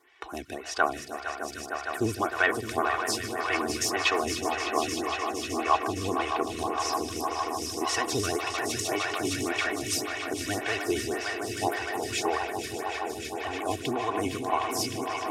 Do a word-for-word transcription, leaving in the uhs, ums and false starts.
Plant-based diet. Two of my favorite products contain the essential agent the optimal makeup plants. The essential agent contains eight key nutrients that plant-based vegans often fall short, and the optimal omega plants